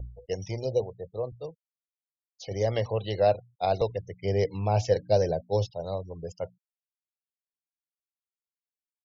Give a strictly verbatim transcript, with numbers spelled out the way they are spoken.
porque entiendo de bote pronto, sería mejor llegar a algo que te quede más cerca de la costa, ¿no? Donde está